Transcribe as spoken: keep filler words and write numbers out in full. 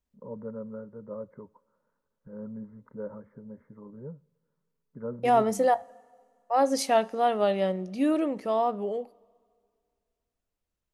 O dönemlerde daha çok e, müzikle haşır neşir oluyor. Biraz Ya bilim. mesela bazı şarkılar var yani. Diyorum ki abi o